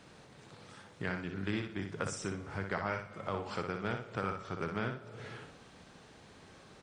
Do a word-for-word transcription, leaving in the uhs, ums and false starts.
يعني الليل بيتقسم هجعات أو خدمات، ثلاث خدمات.